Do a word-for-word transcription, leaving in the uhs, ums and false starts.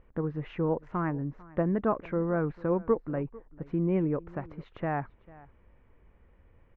There was a short silence. Then the doctor arose so abruptly that he nearly upset his chair.